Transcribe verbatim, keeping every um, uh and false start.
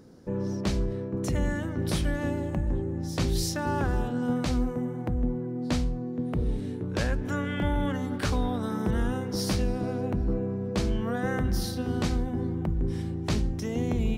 Temptress of silence, let the morning call an answer and ransom the day.